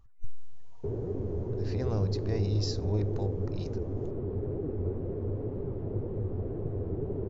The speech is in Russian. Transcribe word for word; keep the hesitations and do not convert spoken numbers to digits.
афина у тебя есть свой pop it